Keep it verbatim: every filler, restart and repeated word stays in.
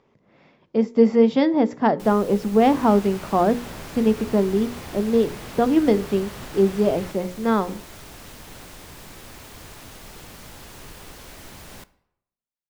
its decision has cut down its warehousing costs significantly and made documenting easier access now